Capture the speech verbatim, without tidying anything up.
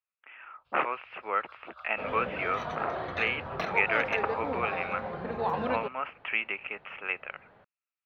Holdsworth and Bozzio played together in Hobo Lima almost three decades later.